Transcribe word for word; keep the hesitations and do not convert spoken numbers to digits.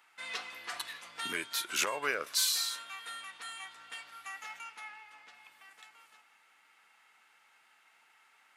Met Jean Weerts.